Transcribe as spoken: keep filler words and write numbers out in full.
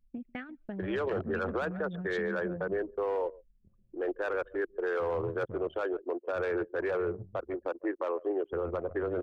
Yo prefiero las lanchas, que el ayuntamiento me encarga siempre, o desde hace unos años, montar el ferial parque infantil para los niños en las vacaciones del